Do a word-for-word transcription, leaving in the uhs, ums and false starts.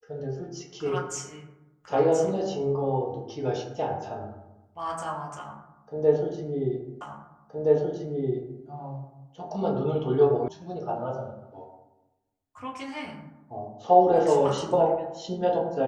그런데 솔직히 그렇지. 자기가 그렇지. 혼자 진 거 놓기가 쉽지 않잖아. 맞아, 맞아. 근데 솔직히, 아. 근데 솔직히, 어, 조금만 눈을 돌려보면 충분히 가능하잖아, 그거. 그렇긴 해. 어, 서울에서 십억, 십몇억짜리